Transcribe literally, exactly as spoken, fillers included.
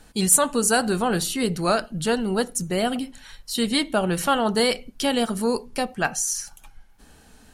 Il s'imposa devant le Suédois John Westberg, suivi par le Finlandais Kalervo Kaplas.